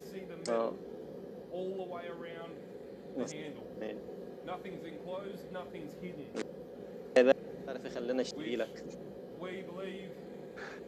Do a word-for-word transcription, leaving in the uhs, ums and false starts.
See the metal oh. all the way around the handle. Man. Nothing's enclosed, nothing's hidden. هذا تعرف يخلينا نشتري لك. We believe